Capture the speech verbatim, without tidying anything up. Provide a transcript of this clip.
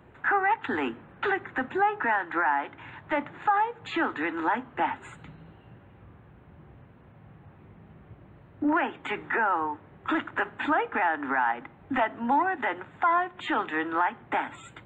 correctly click the playground ride that five children like best. Way to go! Click the playground ride that more than five children like best.